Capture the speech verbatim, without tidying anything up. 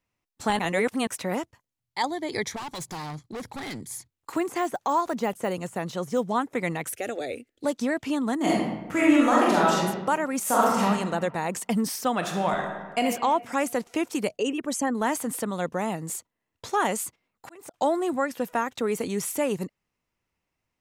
Plan under your next trip? Elevate your travel style with Quince. Quince has all the jet-setting essentials you'll want for your next getaway, like European linen, premium luggage options, buttery soft Italian leather bags, and so much more. And is all priced at fifty to eighty percent less than similar brands. Plus, Quince only works with factories that use safe and